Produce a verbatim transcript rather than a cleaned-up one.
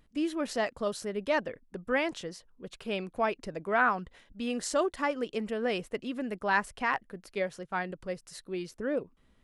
These were set closely together, the branches, which came quite to the ground, being so tightly interlaced that even the glass cat could scarcely find a place to squeeze through.